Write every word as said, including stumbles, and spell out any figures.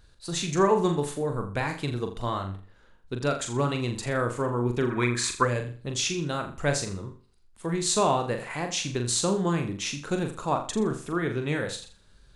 So she drove them before her back into the pond, the ducks running in terror from her with their wings spread, and she not pressing them, for he saw that had she been so minded she could have caught two or three of the nearest.